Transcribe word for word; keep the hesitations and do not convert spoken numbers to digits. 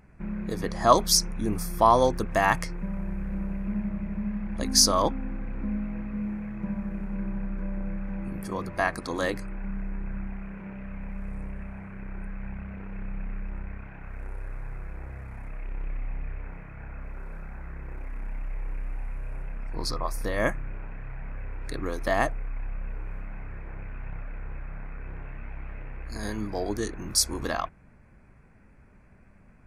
If it helps, you can follow the back, like so. Draw the back of the leg. Close it off there. Get rid of that. And mold it and smooth it out.